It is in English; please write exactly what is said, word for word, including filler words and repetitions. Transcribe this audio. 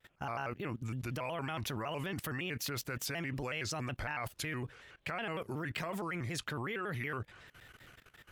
Uh, you know, the, the dollar amount's irrelevant for me. It's just that Sammy Blais is on the path to kind of recovering his career here.